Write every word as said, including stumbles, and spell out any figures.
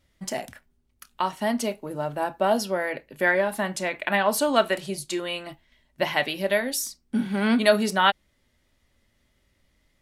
Authentic. Authentic. We love that buzzword. Very authentic. And I also love that he's doing the heavy hitters. Mm-hmm. You know, he's not